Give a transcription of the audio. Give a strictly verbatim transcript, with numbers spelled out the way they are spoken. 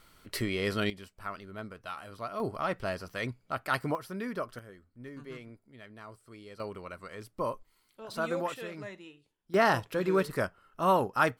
two years, and only just apparently remembered that. I was like, oh, iPlayer's a thing. Like, I can watch the new Doctor Who. New mm-hmm. being, you know, now three years old or whatever it is. But oh, so I've been watching. Lady. Yeah, Jodie Whittaker. Oh, I